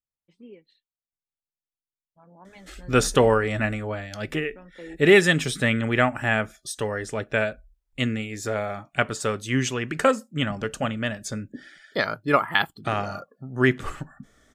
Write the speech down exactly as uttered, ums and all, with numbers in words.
the story in any way. Like it, it is interesting, and we don't have stories like that in these uh, episodes usually because, you know, they're twenty minutes and yeah, you don't have to do uh, that. Re-